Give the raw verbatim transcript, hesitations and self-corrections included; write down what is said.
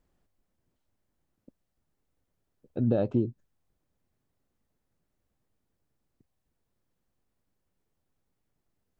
ده اكيد.